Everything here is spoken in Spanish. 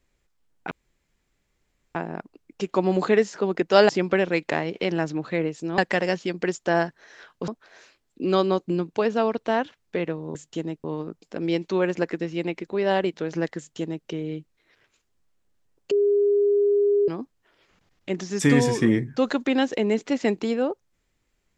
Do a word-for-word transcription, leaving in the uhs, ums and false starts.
a- que como mujeres como que toda la siempre recae en las mujeres, ¿no? La carga siempre está, o- no, no, no puedes abortar, pero se tiene, o también tú eres la que te tiene que cuidar y tú eres la que se tiene que, ¿no? Entonces, Sí, sí, ¿tú, sí. tú qué opinas en este sentido?